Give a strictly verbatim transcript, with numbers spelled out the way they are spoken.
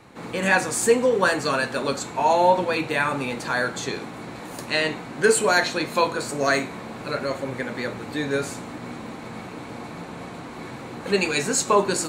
It has a single lens on it that looks all the way down the entire tube. And this will actually focus light. I don't know if I'm going to be able to do this. But anyways, this focuses